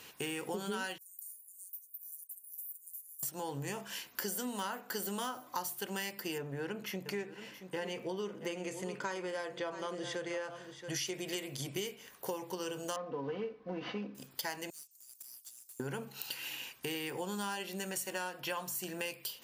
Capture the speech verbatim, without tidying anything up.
Ee, onun haricinde olmuyor. Kızım var. Kızıma astırmaya kıyamıyorum. Çünkü yani olur dengesini kaybeder, camdan dışarıya düşebilir gibi korkularımdan dolayı bu işi kendim yapıyorum. Ee, onun haricinde mesela cam silmek,